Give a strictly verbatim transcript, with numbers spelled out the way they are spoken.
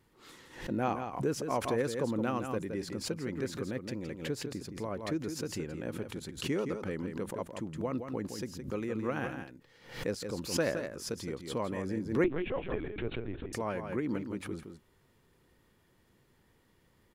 Now, this after Eskom announced that it is considering disconnecting electricity supply to the city in an effort to secure the payment of up to one point six billion rand. Eskom said the city of Tshwane is in breach of the electricity supply agreement, which was